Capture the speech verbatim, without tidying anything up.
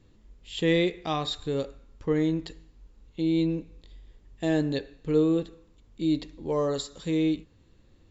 She asked Prince in and proved it was he.